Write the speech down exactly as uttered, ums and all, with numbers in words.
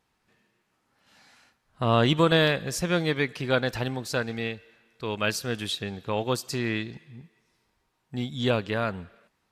아, 이번에 새벽 예배 기간에 담임 목사님이 또 말씀해 주신 그 어거스틴이 이야기한